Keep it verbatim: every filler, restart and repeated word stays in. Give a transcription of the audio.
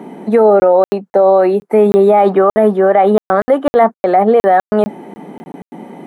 lloró y todo, ¿viste? Y ella llora y llora. ¿Y a dónde que las pelas le dan?